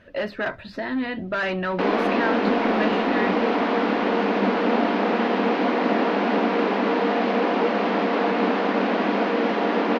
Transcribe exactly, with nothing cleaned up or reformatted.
is represented by Nobles County Commissioner